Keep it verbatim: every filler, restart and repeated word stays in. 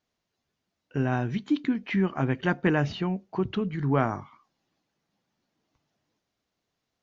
La viticulture avec l'appellation Coteaux du Loir.